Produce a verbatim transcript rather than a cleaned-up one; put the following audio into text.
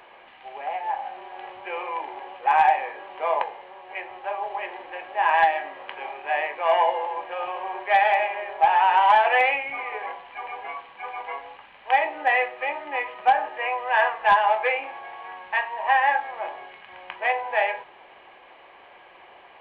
Where do flies go in the winter time? Do they go to gay parties? When they finish buzzing round our beef and ham, then they